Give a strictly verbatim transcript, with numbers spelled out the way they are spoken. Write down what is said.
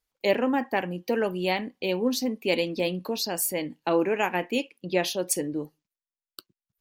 Erromatar mitologian egunsentiaren jainkosa zen Auroragatik jasotzen du.